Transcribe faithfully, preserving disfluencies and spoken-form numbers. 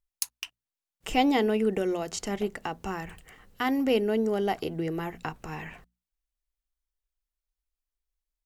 Kenya noyudo loch tarik apar. An be nonyuola e dwe mar apar.